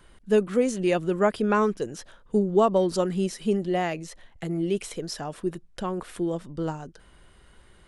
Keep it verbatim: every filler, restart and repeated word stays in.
The grizzly of the Rocky Mountains, who wobbles on his hind legs and licks himself with a tongue full of blood.